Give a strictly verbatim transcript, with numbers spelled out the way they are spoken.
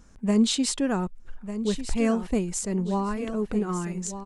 Then she stood up, then with pale face and wide open eyes.